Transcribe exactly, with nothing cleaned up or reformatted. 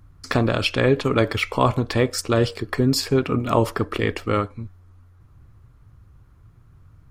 kann der erstellte oder gesprochene Text leicht gekünstelt und aufgebläht wirken.